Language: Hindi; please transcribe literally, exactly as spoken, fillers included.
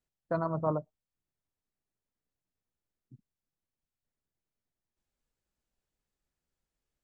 चना मसाला।